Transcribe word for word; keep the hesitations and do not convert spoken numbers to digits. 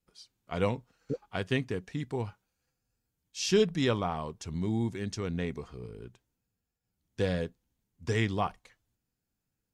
I don't. I think that people should be allowed to move into a neighborhood that they like.